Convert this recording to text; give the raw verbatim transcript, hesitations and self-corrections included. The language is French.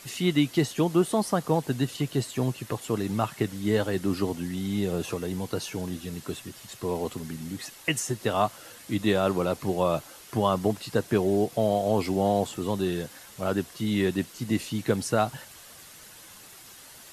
Défi des questions, deux cent cinquante défis et questions qui portent sur les marques d'hier et d'aujourd'hui, euh, sur l'alimentation, l'hygiène, les cosmétiques, sport, automobile, luxe, et cetera. Idéal, voilà, pour euh, pour un bon petit apéro en, en jouant, en se faisant des voilà des petits des petits défis comme ça.